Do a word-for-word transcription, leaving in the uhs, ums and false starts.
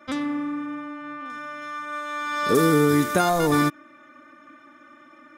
Ơi tao